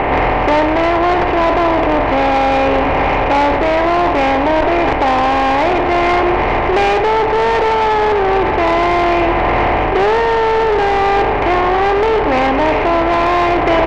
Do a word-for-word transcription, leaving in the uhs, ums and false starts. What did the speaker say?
When there was trouble to pay, as they were grandmothers by them, Mabel could only say, do not tell me, Grandma, so rise and